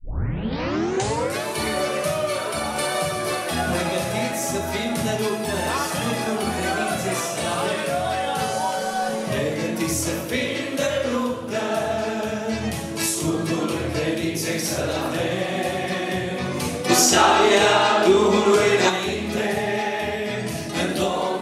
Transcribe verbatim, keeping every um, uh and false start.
Pregătiți să fim de luptă, scrutul credinței sale. Pregătiți să fim de luptă, scrutul credinței sale. Cu sabia Duhului înainte,